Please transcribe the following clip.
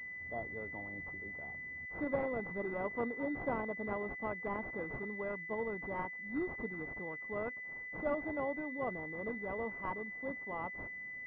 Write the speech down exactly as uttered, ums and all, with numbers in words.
that you're going to regret. Surveillance video from inside of Pinellas Park gas station, where Bowler Jack used to be a store clerk, shows an older woman in a yellow hat and flip-flops